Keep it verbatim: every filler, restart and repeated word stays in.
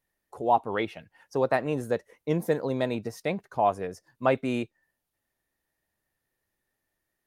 cooperation. So what that means is that infinitely many distinct causes might be